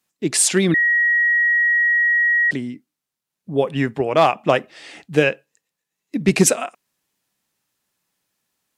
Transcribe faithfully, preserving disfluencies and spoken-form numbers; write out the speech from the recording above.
extremely what you've brought up, like the because